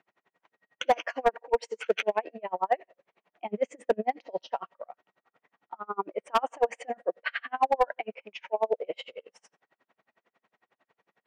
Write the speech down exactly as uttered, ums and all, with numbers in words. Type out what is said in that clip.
that color, of course, is the bright yellow, and this is the mental chakra. Um, it's also a center for power and control issues.